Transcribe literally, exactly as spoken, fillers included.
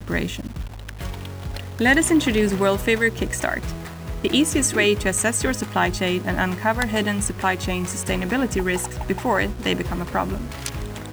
operation. Let us introduce Worldfavor Kickstart, the easiest way to assess your supply chain and uncover hidden supply chain sustainability risks before they become a problem.